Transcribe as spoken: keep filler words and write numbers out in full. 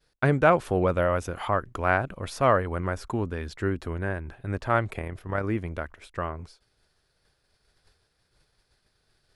I am doubtful whether I was at heart glad or sorry when my school days drew to an end and the time came for my leaving Doctor Strong's.